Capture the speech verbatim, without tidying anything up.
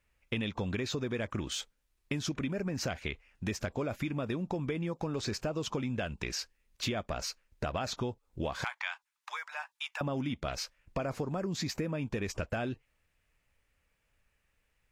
En el Congreso de Veracruz, en su primer mensaje, destacó la firma de un convenio con los estados colindantes, Chiapas, Tabasco, Oaxaca, Puebla y Tamaulipas, para formar un sistema interestatal